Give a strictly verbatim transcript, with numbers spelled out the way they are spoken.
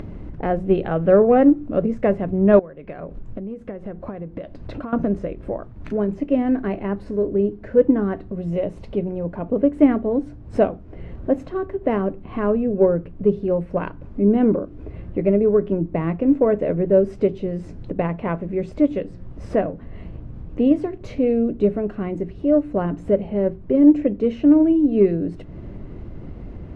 as the other one, well, these guys have nowhere to go, and these guys have quite a bit to compensate for. Once again, I absolutely could not resist giving you a couple of examples. So let's talk about how you work the heel flap. Remember, you're going to be working back and forth over those stitches, the back half of your stitches. So these are two different kinds of heel flaps that have been traditionally used